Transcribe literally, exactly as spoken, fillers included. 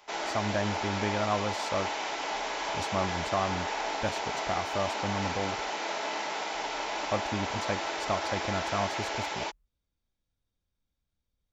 some games being bigger than others, so at this moment in time I'm desperate to put our first win on the board. Hopefully we can take, start taking our chances, because